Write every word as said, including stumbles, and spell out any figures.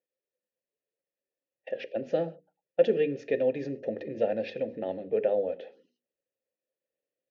Herr Spencer hat übrigens genau diesen Punkt in seiner Stellungnahme bedauert.